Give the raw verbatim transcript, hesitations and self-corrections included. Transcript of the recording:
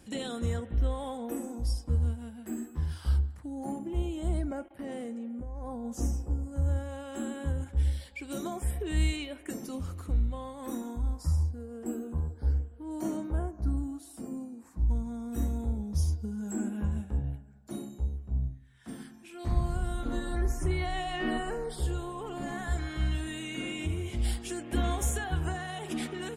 Dernière danse pour oublier ma peine immense. Je veux m'enfuir, que tout recommence. Oh ma douce souffrance. Je remue le ciel, le jour, la nuit. Je danse avec le